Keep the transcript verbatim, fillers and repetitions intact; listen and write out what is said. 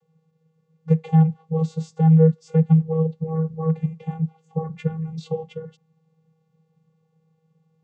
The camp was a standard Second World War working camp for German soldiers.